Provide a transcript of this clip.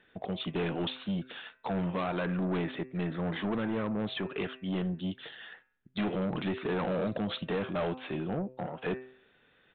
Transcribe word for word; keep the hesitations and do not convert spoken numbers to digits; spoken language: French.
On considère aussi qu'on va la louer, cette maison, journalièrement sur Airbnb durant les, on considère la haute saison, en fait.